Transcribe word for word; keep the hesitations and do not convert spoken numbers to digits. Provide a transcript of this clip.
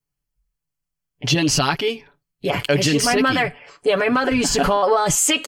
Jen Psaki? Yeah. Oh, Jen she, my Psaki. mother, yeah, my mother used to call it, well, sick,